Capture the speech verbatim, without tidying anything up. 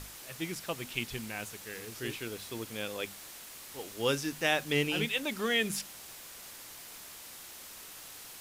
I think it's called the K-Tin Massacre. I'm pretty it? sure they're still looking at it like, what was it that many? I mean, in the grand